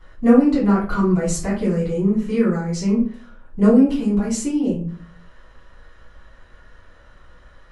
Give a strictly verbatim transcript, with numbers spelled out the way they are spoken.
Knowing did not come by speculating, theorizing. Knowing came by seeing.